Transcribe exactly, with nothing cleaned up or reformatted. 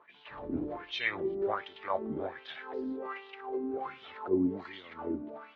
Chain will point to block point. Go easy on you.